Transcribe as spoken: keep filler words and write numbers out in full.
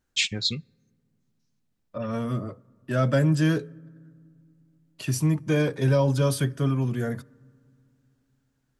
düşünüyorsun? Aa, ya bence kesinlikle ele alacağı sektörler olur yani